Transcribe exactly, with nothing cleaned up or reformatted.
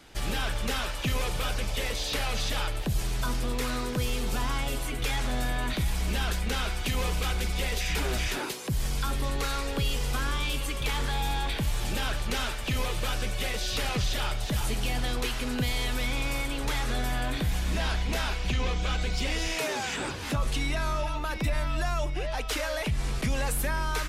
Knock, knock, you about to get shell-shocked. All for one, we ride together. Knock, knock, you about to get shell-shocked. All for one, we fight together. Knock, knock, you about to get shell-shocked. Together we can bear any weather. Knock, knock, you about to get shell-shocked. Tokyo, my damn low, I kill it. Gulasan,